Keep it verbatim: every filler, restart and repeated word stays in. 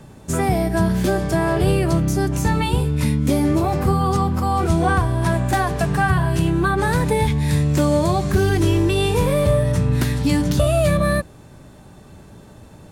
風が二人を包み、でも心は温かいままで、遠くに見える雪山。